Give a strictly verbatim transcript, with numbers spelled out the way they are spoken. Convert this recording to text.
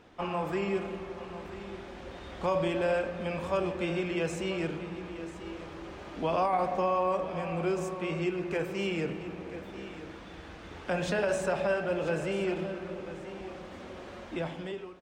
النظير قبل من خلقه اليسير وأعطى من رزقه الكثير. أنشأ السحاب الغزير يحمل